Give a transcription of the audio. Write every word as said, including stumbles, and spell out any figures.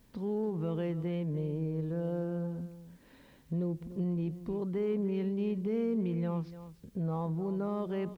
trouverai des mille, nous, ni pour des mille, ni des millions, non, vous n'aurez